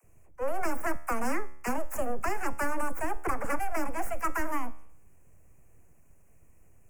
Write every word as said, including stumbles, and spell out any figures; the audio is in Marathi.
मी माझा तणाव आणि चिंता हाताळण्याचे प्रभावी मार्ग शिकत आहे.